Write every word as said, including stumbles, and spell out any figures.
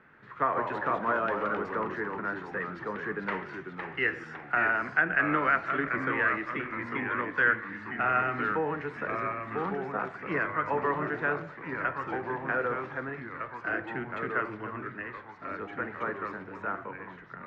It just caught my eye when I was going through the financial statements, going through the notes. Yes, um, and, and no, absolutely. So yeah, you've seen, you've seen the note there. Um, four hundred, is it four hundred staff? Yeah, over one hundred thousand? Yeah, absolutely. Out of how many? Uh, two, two thousand one hundred eight. So twenty-five percent of staff over one hundred grand.